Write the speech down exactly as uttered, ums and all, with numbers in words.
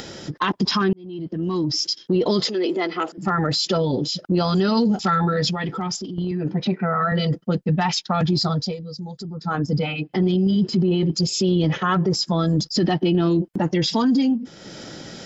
at the time they needed them most. We ultimately then have farmers stalled. We all know farmers right across the E U, in particular Ireland, put the best produce on tables multiple times a day, and they need to be able to see and have this fund so that they know that there's funding.